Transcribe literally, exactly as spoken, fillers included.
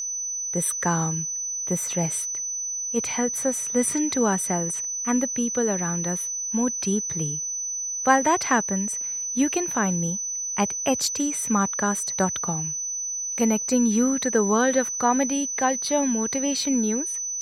This calm, this rest, it helps us listen to ourselves and the people around us more deeply. While that happens, you can find me at h t smartcast dot com, connecting you to the world of comedy, culture, motivation news